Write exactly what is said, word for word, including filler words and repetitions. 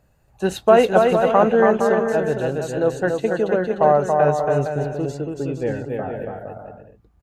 Despite a preponderance of evidence, no particular cause has been conclusively verified.